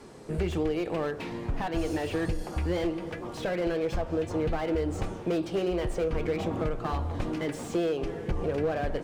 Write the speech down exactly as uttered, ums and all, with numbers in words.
visually or having it measured, then start in on your supplements and your vitamins, maintaining that same hydration protocol and seeing, you know, what are the